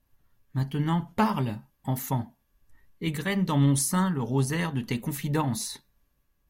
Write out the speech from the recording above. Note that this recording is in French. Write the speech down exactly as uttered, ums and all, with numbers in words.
Maintenant parle, enfant, égrène dans mon sein le rosaire de tes confidences.